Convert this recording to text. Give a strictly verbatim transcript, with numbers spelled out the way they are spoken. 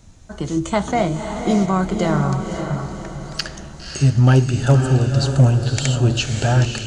Market and Cafe, Embarcadero. It might be helpful at this point to switch back